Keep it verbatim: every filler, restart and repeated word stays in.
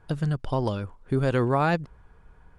of an Apollo who had arrived